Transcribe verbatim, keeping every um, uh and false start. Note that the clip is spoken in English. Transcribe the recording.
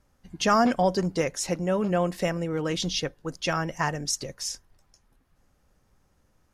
John Alden Dix had no known family relationship with John Adams Dix.